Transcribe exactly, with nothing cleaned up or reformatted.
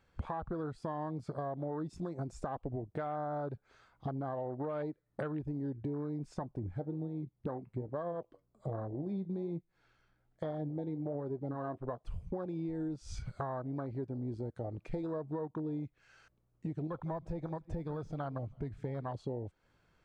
popular songs uh, more recently. Unstoppable God, I'm Not Alright, Everything You're Doing, Something Heavenly, Don't Give Up, uh, Lead Me, and many more. They've been around for about twenty years. Um, you might hear their music on K-Love locally. You can look them up, take them up, take a listen. I'm a big fan. Also,